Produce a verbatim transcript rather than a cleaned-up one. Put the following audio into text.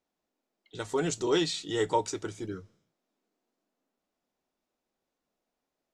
Já foi nos dois? E aí, qual que você preferiu?